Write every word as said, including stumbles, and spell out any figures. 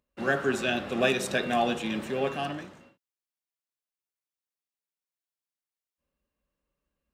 represent the latest technology in fuel economy.